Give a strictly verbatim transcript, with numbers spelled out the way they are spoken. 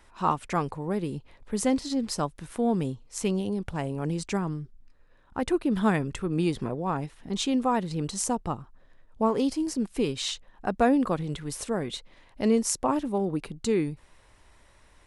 half drunk already, presented himself before me, singing and playing on his drum. I took him home to amuse my wife, and she invited him to supper. While eating some fish, a bone got into his throat, and in spite of all we could do,